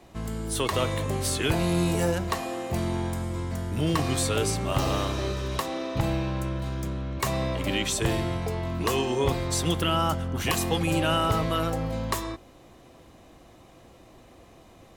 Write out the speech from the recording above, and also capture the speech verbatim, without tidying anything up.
Co tak silný je, můžu se smát. I když si dlouho smutná, už nevzpomínám.